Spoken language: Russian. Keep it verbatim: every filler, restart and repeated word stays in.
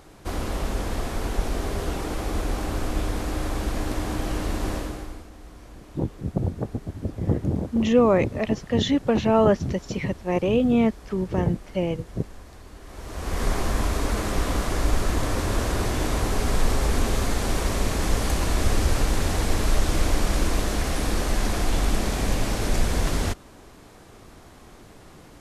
Джой, расскажи, пожалуйста, стихотворение Ту-Ван-Тель.